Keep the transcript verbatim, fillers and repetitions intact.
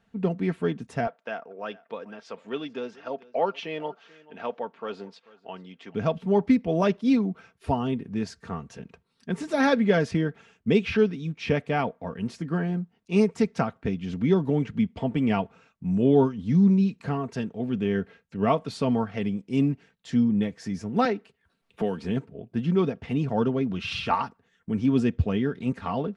Don't be afraid to tap that like button. That stuff really does help our channel and help our presence on YouTube. It helps more people like you find this content. And since I have you guys here, make sure that you check out our Instagram and TikTok pages. We are going to be pumping out more unique content over there throughout the summer heading into next season. Like, for example, did you know that Penny Hardaway was shot when he was a player in college?